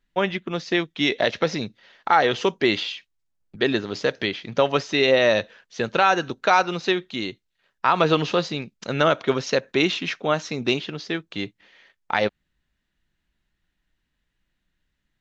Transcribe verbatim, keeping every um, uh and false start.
onde que não sei o quê. É tipo assim, ah, eu sou peixe. Beleza, você é peixe. Então você é centrado, educado, não sei o quê. Ah, mas eu não sou assim. Não, é porque você é peixes com ascendente, não sei o quê. Aí